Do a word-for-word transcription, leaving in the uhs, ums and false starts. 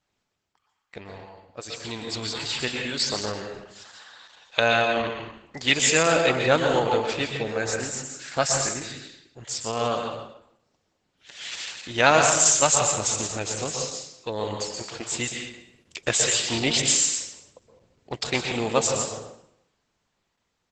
Genau. Also ich bin sowieso nicht religiös, sondern ähm, jedes Jahr im Januar oder im Februar meistens faste ich. Und zwar, ja, es ist Wasserfasten heißt das. Und im Prinzip esse ich nichts und trinke nur Wasser.